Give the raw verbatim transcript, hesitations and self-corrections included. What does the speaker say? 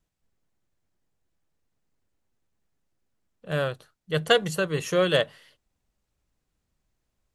Evet. Ya tabii tabii şöyle.